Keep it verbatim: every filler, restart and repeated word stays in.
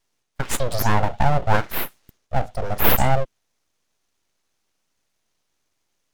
passengers are at Belgrade, left in the sand.